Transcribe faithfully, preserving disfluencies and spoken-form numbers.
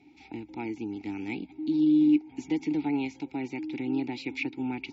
poezji Miganej i zdecydowanie jest to poezja, której nie da się przetłumaczyć